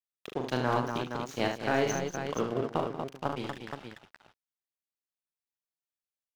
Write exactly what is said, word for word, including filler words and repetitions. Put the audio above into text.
unternahm sie Konzertreisen in Europa und Amerika.